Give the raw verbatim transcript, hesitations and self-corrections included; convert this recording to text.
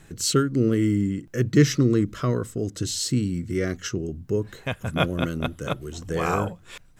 It's certainly additionally powerful to see the actual Book of Mormon that was there. Wow.